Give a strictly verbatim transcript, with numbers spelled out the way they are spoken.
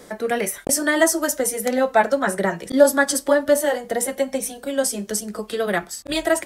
naturaleza. Es una de las subespecies de leopardo más grandes. Los machos pueden pesar entre setenta y cinco y los ciento cinco kilogramos, mientras que